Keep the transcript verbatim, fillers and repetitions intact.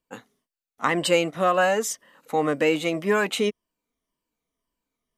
I'm Jane Perlez, former Beijing bureau chief.